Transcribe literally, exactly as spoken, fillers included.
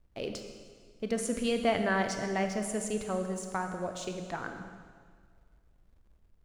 He disappeared that night, and later Sissy told his father what she had done.